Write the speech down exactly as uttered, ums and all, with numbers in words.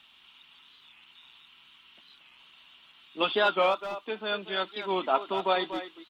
러시아가 국제서양조약기구 나토 가입